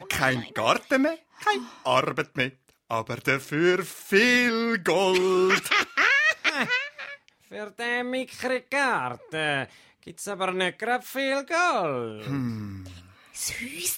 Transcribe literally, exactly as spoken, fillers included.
Kein Garten mehr, keine Arbeit mehr, aber dafür viel Gold. Für den mickrigen Garten gibt's aber nicht gerade viel Gold. Hm. Süß,